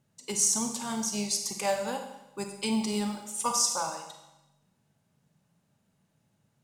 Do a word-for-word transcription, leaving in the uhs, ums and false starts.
is sometimes used together with indium phosphide.